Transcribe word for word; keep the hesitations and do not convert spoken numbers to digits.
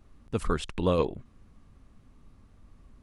The first blow.